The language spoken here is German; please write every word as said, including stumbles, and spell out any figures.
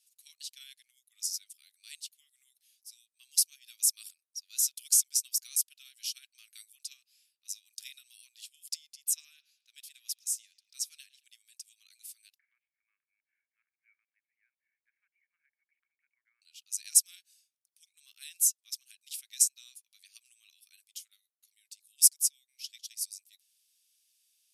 Code nicht geil genug oder es ist einfach allgemein nicht cool genug. So, man muss mal wieder was machen. So, weißt du, drückst ein bisschen aufs Gaspedal, wir schalten mal einen Gang runter, also und drehen dann mal ordentlich hoch die, die Zahl, damit wieder was passiert. Und das waren ja eigentlich immer die Momente, wo man angefangen hat, Sachen zu machen, Sachen selber zu rezipieren. Das war diesmal halt wirklich komplett organisch. Also erstmal, Punkt Nummer eins, was man halt nicht vergessen darf, aber wir haben nun mal auch eine VTuber-Community großgezogen, schräg, schräg, so sind wir.